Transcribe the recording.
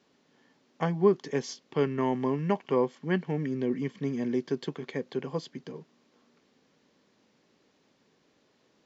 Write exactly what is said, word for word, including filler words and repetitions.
I worked as per normal knocked off went home in the evening and later took a cab to the hospital